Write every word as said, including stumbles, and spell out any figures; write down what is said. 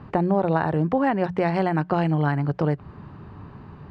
Tämän Nuorella ry:n puheenjohtaja Helena Kainulainen, kun tulit